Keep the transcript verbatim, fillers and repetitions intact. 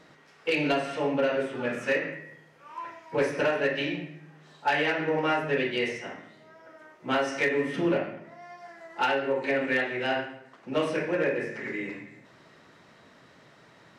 en la sombra de su merced, pues tras de ti hay algo más de belleza, más que dulzura, algo que en realidad no se puede describir.